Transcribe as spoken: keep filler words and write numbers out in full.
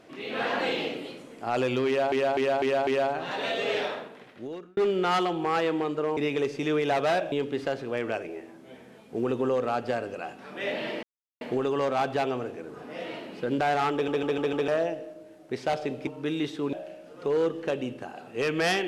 ஹல்லேலூயா. ஒரு நாளும் மாய மந்திரம் கிரியைகளை சிலுவையில் அவர் நீயும் பிசாசுக்கு பயப்படாதீங்க. உங்களுக்குள்ள ஒரு ராஜா இருக்கிறார், உங்களுக்குள்ள ஒரு ராஜாங்கம் இருக்கிறது. ரெண்டாயிரம் ஆண்டு பிசாசின் கிபில்லி சூழ் தோற்கடித்தார். ஆமென்.